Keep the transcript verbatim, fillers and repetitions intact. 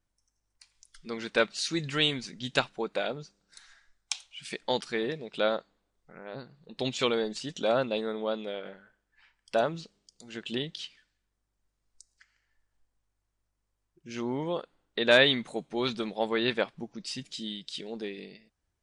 Donc je tape Sweet Dreams Guitar Pro Tabs. Je fais entrer, donc là, voilà, on tombe sur le même site, là, neuf cent onze euh, Tabs. Donc je clique. J'ouvre. Et là, il me propose de me renvoyer vers beaucoup de sites qui, qui ont des,